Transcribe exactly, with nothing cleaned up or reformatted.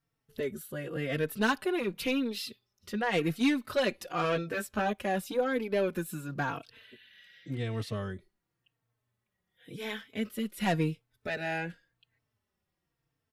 things lately, and it's not going to change tonight. If you've clicked on this podcast, you already know what this is about. Yeah, we're sorry. Yeah, it's it's heavy, but uh,